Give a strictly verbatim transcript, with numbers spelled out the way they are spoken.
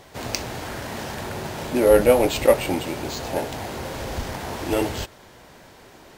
There are no instructions with this tent. None.